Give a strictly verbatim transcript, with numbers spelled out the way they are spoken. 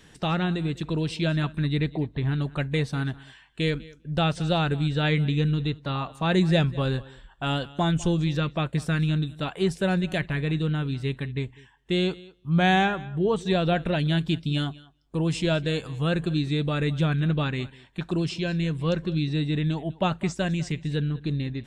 सतारां दे विच क्रोशिया ने अपने जिहड़े कोटे हैं वो कड्ढे सन कि दस हज़ार वीज़ा इंडियन नूं दिता फॉर एग्जाम्पल, पाँच सौ वीज़ा पाकिस्तानियों ने दिता। इस तरह की कैटागरी दे उन्हां वीज़े कड्ढे। तो मैं बहुत ज़्यादा ट्राइयां कीतियां क्रोशिया के वर्क वीज़े बारे जानने बारे कि क्रोशिया ने वर्क वीज़े जिहड़े ने वो पाकिस्तानी सिटीजन नूं किन्ने दिते।